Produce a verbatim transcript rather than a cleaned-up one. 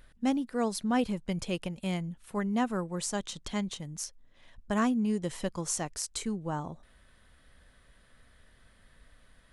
Many girls might have been taken in, for never were such attentions, but I knew the fickle sex too well.